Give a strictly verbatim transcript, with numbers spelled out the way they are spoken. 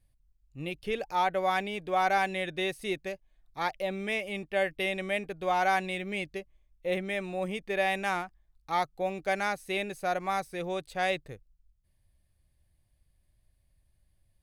निखिल आडवाणी द्वारा निर्देशित आ एम्मे एंटरटेनमेंट द्वारा निर्मित, एहिमे मोहित रैना आ कोंकणा सेन शर्मा सेहो छथि।